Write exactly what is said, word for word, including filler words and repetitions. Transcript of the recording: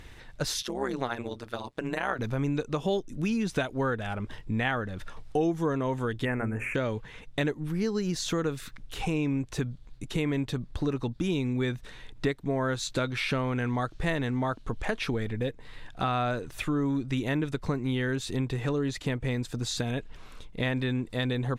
a storyline will develop, a narrative. I mean, the, the whole, we use that word, Adam, narrative, over and over again on the show, and it really sort of came to came into political being with Dick Morris, Doug Schoen, and Mark Penn, and Mark perpetuated it uh, through the end of the Clinton years into Hillary's campaigns for the Senate, and in and in her